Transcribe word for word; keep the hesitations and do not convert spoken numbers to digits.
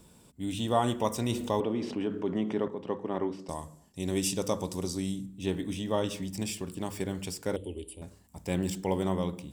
Využívání placených cloudových služeb podniky rok od roku narůstá. Nejnovější data potvrzují, že využívá již víc než čtvrtina firem v České republice a téměř polovina velkých.